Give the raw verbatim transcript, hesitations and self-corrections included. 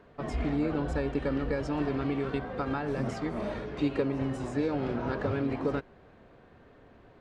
particulier, donc ça a été comme l'occasion de m'améliorer pas mal là-dessus. Puis comme il me disait, on a quand même des cours